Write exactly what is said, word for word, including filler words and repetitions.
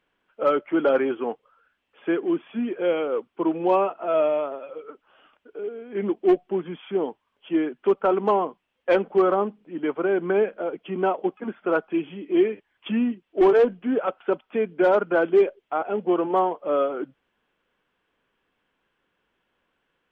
euh, que la raison. C'est aussi euh, pour moi euh, une opposition qui est totalement incohérente, il est vrai, mais euh, qui n'a aucune stratégie et qui aurait dû accepter d'aller à un gouvernement euh,